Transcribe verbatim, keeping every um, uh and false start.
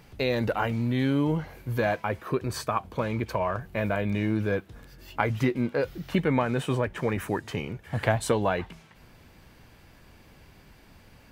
And I knew that I couldn't stop playing guitar, and I knew that I didn't, uh, keep in mind, this was like twenty fourteen. Okay. So like,